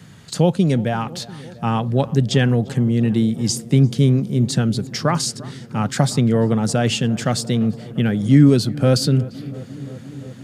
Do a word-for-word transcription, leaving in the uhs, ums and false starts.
talking about uh, what the general community is thinking in terms of trust, uh, trusting your organisation, trusting you know you as a person.